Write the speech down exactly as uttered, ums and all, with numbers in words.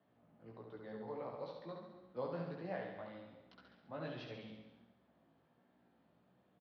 اللي كنت جايبه لها اصلا الواضح بتاعي، ما يعني ما انا اللي شاريه.